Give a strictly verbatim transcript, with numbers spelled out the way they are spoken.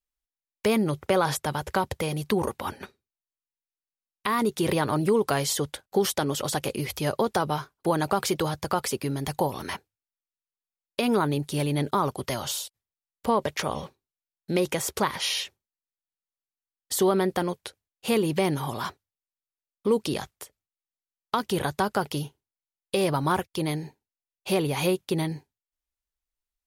Pennut pelastavat kapteeni Turbon. Äänikirjan on julkaissut kustannusosakeyhtiö Otava vuonna kaksituhattakaksikymmentäkolme. Englanninkielinen alkuteos Paw Patrol, Make a Splash. Suomentanut Heli Venhola. Lukijat Akira Takaki, Eeva Markkinen, Helja Heikkinen,